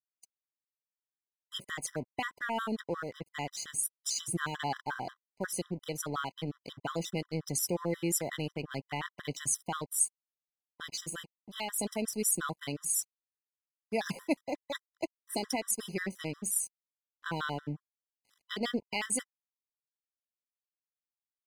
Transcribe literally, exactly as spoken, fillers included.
if that's her background or if that's just, she's not a, a person who gives a lot of embellishment into stories or anything like that, but it just felt like she's like, yeah, sometimes we smell things. Yeah. Sometimes we hear things. Um, and then as it